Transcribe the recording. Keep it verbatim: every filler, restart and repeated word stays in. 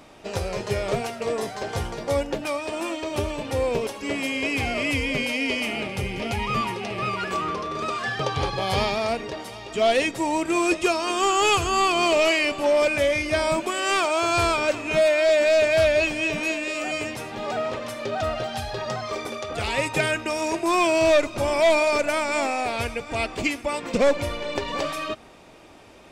জানো অনুমতি আমার জয় গুরু জয় বলে আমার রে যাই জানো মোর পরাণ পাখি বান্ধব